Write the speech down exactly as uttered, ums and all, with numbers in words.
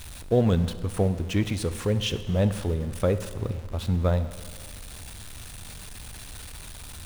Ormond performed the duties of friendship manfully and faithfully, but in vain.